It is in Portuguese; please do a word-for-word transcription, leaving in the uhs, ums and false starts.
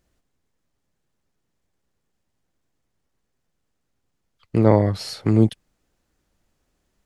Nossa, muito.